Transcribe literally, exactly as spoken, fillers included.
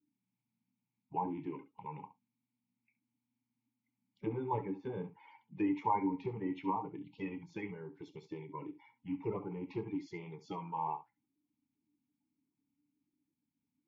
Why do you do it? I don't know. And then, like I said, they try to intimidate you out of it. You can't even say Merry Christmas to anybody. You put up a nativity scene in some uh,